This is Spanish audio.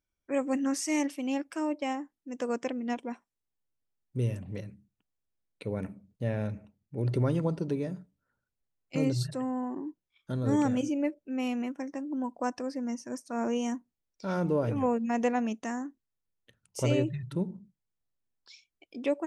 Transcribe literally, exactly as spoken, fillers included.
Pero pues no sé, al fin y al cabo ya me tocó terminarla. Bien, bien. Qué bueno. Ya, último año, ¿cuánto te queda? No, de Esto, meses. Ah, no te no, a mí queda. sí me, me, me faltan como cuatro semestres todavía. Ah, dos Pero años. voy más de la mitad. ¿Cuántos años Sí, tienes tú? yo